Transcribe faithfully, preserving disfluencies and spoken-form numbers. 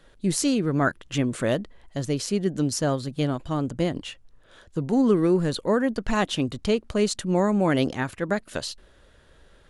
"You see," remarked Jimfred, as they seated themselves again upon the bench, "the Boolooroo has ordered the patching to take place tomorrow morning after breakfast."